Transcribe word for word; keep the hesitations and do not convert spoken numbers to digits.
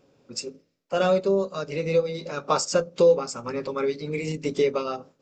বুঝছি। তারা হয়তো আহ, ধীরে ধীরে ওই আহ, পাশ্চাত্য ভাষা মানে তোমার ওই ইংরেজির দিকে বা